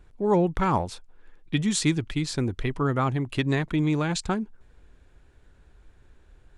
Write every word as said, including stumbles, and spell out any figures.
We're old pals. Did you see the piece in the paper about him kidnapping me last time?